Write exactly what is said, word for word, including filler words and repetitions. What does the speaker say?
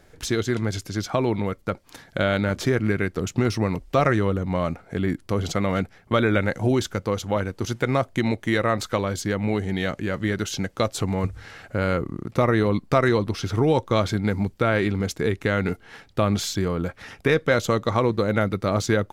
Se olisi ilmeisesti siis halunnut, että ää, nämä cheerleaderit olisi myös ruvennut tarjoilemaan, eli toisin sanoen välillä ne huiskat olisi vaihdettu sitten nakkimukiin ja ranskalaisia ja muihin ja, ja viety sinne katsomoon, ää, tarjo, tarjoiltu siis ruokaa sinne, mutta tämä ei ilmeisesti ei käynyt tanssijoille. T P S on aika haluton enää tätä asiaa